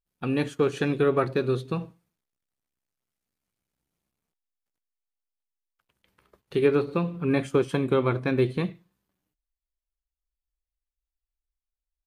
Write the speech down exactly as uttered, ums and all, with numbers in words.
हम next question की ओर बढ़ते हैं दोस्तों। ठीक है दोस्तों, हम नेक्स्ट क्वेश्चन की ओर बढ़ते हैं। देखिए